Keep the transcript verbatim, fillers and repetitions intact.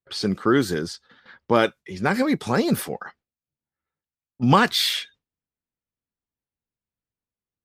and cruises, but he's not going to be playing for him much.